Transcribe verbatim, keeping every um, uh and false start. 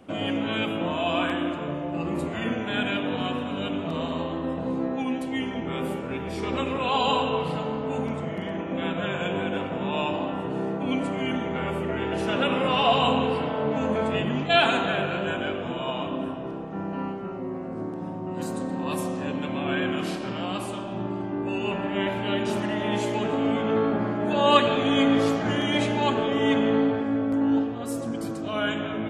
Sprich wohin, du hast mit deinem